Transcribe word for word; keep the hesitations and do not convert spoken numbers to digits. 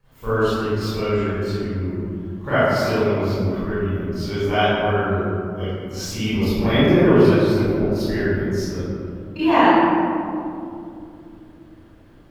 first exposure to craft distilling was in the Caribbean. So is that where like the seed was planted, or was that just a cool experience? That... Yeah.